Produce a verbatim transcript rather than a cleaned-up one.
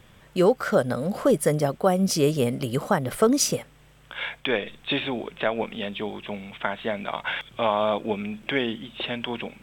有可能会增加关节炎罹患的风险。对，这是我在我们研究中发现的。呃，我们对一千多种